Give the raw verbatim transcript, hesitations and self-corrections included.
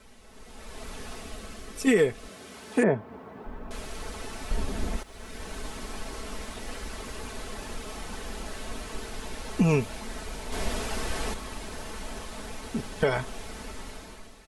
Sì, sì. Mh. Okay.